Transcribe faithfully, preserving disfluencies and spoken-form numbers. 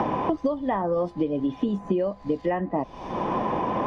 Los dos lados del edificio de planta